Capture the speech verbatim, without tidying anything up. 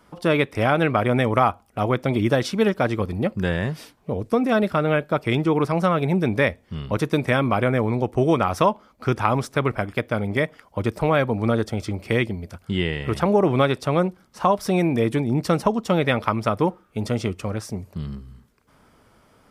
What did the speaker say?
사업자에게 대안을 마련해 오라라고 했던 게 이달 십일일까지거든요. 네. 어떤 대안이 가능할까 개인적으로 상상하긴 힘든데 음. 어쨌든 대안 마련해 오는 거 보고 나서 그 다음 스텝을 밟겠다는 게 어제 통화해본 문화재청이 지금 계획입니다. 예. 그리고 참고로 문화재청은 사업 승인 내준 인천 서구청에 대한 감사도 인천시에 요청을 했습니다. 음.